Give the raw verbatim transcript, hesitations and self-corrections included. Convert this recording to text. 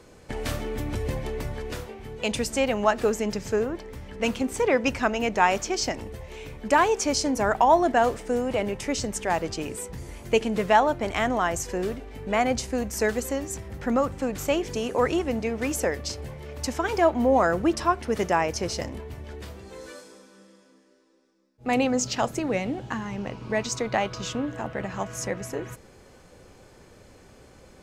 Interested in what goes into food? Then consider becoming a dietitian. Dietitians are all about food and nutrition strategies. They can develop and analyze food, manage food services, promote food safety, or even do research. To find out more, we talked with a dietitian. My name is Chelsea Wynn. I'm a registered dietitian with Alberta Health Services.